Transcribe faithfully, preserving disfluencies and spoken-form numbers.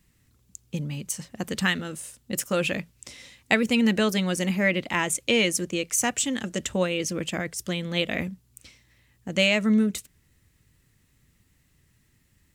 inmates at the time of its closure. Everything in the building was inherited as is, with the exception of the toys, which are explained later. They have removed